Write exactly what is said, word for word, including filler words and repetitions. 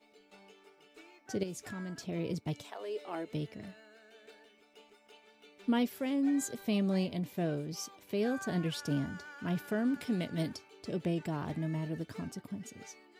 Today's commentary is by Kelly R. Baker. My friends, family, and foes fail to understand my firm commitment to obey God no matter the consequences.